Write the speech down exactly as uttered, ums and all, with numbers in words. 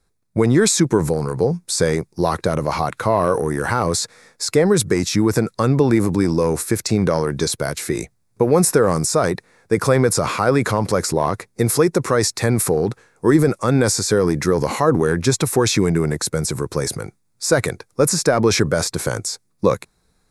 When you're super vulnerable, say locked out of a hot car or your house, scammers bait you with an unbelievably low fifteen dollar dispatch fee. But once they're on site, they claim it's a highly complex lock, inflate the price tenfold, or even unnecessarily drill the hardware just to force you into an expensive replacement. Second, let's establish your best defense. Look,